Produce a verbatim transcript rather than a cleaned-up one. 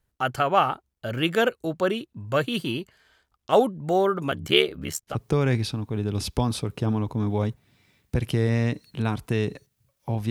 अथवा रिगर् उपरि बहिः outboard मध्ये vista. Fattore che sono quelli dello sponsor, chiamalo come vuoi, perché l'arte